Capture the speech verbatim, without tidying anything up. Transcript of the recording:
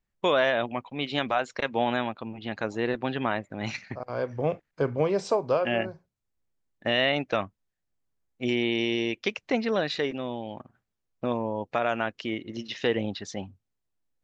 Pô, é, uma comidinha básica é bom, né? Uma comidinha caseira é bom demais também. Ah, é bom, é bom e é saudável, É, né? é, então. E o que que tem de lanche aí no, no Paraná que, de diferente, assim?